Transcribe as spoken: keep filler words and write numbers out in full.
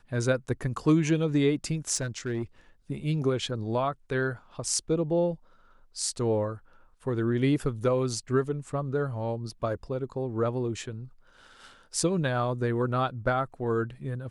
as at the conclusion of the eighteenth century, the English unlocked their hospitable store for the relief of those driven from their homes by political revolution, so now they were not backward in